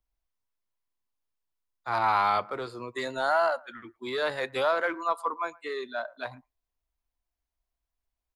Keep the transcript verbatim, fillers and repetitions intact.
Ah, pero eso no tiene nada, te lo cuidas. eh, Debe haber alguna forma en que la, la gente...